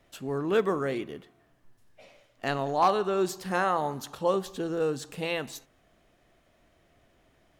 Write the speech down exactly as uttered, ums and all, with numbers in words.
were liberated. And a lot of those towns close to those camps